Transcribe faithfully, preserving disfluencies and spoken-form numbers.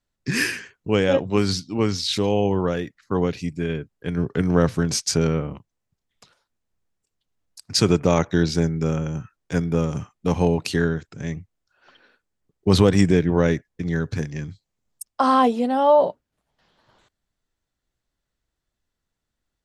Wait, uh, But was was Joel right for what he did in in reference to to the doctors and the and the the whole cure thing? Was what he did right in your opinion? ah, you know,